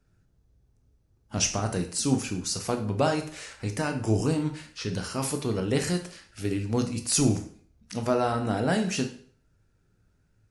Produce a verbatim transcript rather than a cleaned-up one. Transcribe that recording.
השפעת העיצוב שהוא ספג בבית הייתה הגורם שדחף אותו ללכת וללמוד עיצוב. אבל הנעליים ש...